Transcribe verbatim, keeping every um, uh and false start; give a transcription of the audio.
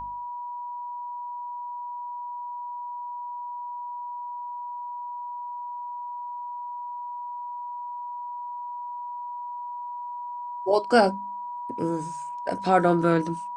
Vodka. Hmm, Pardon böldüm.